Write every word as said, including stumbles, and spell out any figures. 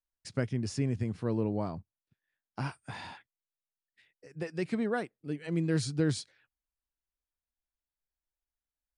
expecting to see anything for a little while. Uh, they, they could be right. I mean, there's there's